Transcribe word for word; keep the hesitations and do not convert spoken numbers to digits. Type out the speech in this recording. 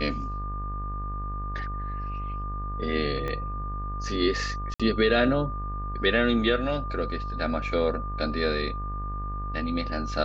eh, si es si es verano, verano invierno, creo que es la mayor cantidad de, de animes lanzados.